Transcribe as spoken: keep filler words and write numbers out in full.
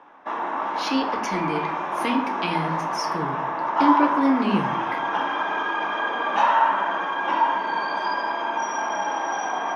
She attended Saint Anne's School in Brooklyn, New York.